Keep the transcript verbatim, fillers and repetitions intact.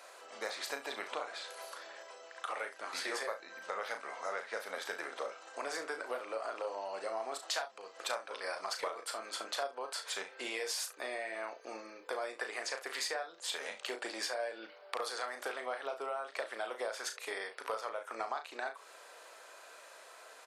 de asistentes virtuales. Correcto. Sí, yo, sí. Por ejemplo, a ver, ¿qué hace un asistente virtual? Un asistente, bueno, lo, lo llamamos chatbot, chat en realidad, más que vale. bot, son, son chatbots, sí. y es eh, un tema de inteligencia artificial sí. que utiliza el procesamiento del lenguaje natural, que al final lo que hace es que tú puedas hablar con una máquina,